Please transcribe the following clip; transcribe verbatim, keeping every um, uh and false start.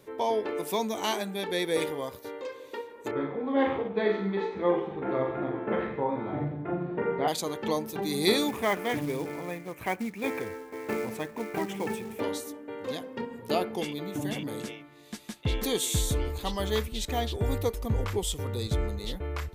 Paul van de A N W B Wegenwacht. Ik ben onderweg op deze mistroostige dag naar het pechgeval in Leiden. Daar staat een klant die heel graag weg wil, alleen dat gaat niet lukken. Want zijn contactslot zit vast. Ja, daar kom je niet ver mee. Dus, ik ga maar eens eventjes kijken of ik dat kan oplossen voor deze meneer.